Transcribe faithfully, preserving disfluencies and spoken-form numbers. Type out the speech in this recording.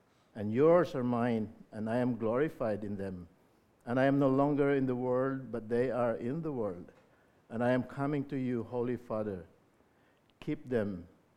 And yours are mine, and I am glorified in them. And I am no longer in the world, but they are in the world. And I am coming to you, Holy Father. Keep them